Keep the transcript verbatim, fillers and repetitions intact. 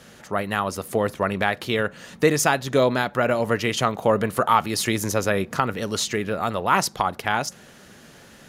right now as the fourth running back here. They decided to go Matt Breida over Jashaun Corbin for obvious reasons, as I kind of illustrated on the last podcast.